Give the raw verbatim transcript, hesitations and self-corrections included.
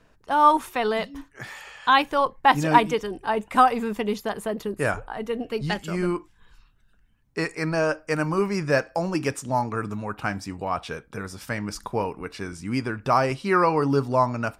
Oh, Philip. I thought better. You know, I didn't. I can't even finish that sentence. Yeah. I didn't think better you, of them. In a, in a movie that only gets longer the more times you watch it, there's a famous quote, which is, you either die a hero or live long enough